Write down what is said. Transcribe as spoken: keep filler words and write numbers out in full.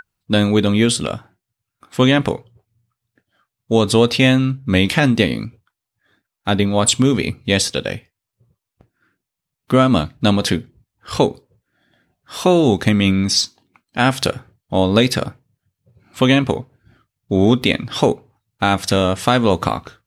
then we don't use 了。For example, 我昨天没看电影。I didn't watch movie yesterday. Grammar number two. 后后 can means after or later. For example, 五点后 after five o'clock.